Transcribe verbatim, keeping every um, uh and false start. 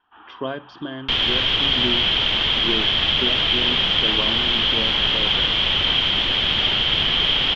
Tribesmen dressed in blue with black rings surrounding their turban.